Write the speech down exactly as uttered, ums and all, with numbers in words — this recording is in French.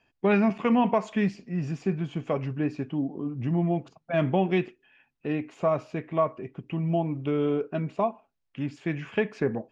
Pour les instruments, parce qu'ils ils essaient de se faire du blé, c'est tout. Euh, Du moment que ça fait un bon rythme et que ça s'éclate et que tout le monde euh, aime ça, qu'il se fait du fric, c'est bon.